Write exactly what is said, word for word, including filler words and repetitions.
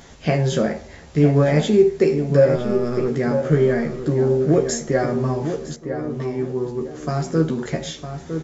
hands, right, they will actually take the their prey right towards their mouth. They will faster to catch.